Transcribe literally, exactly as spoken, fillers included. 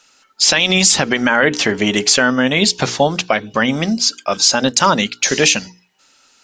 Sainis have been married through Vedic ceremonies performed by Brahmins of Sanatani tradition.